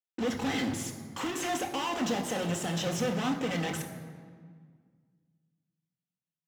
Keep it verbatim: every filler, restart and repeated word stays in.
with Quince. Quince has all the jet-setting essentials you'll want for your next